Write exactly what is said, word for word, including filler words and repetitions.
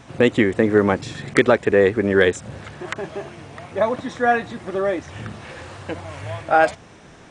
Thank you. Thank you very much. Good luck today in your race. Yeah, what's your strategy for the race? Uh,